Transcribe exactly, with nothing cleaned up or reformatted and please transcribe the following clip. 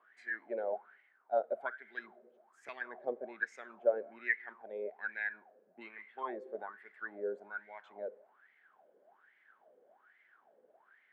to, you know, uh, effectively selling the company to some giant media company and then being employees for them for three years and then watching it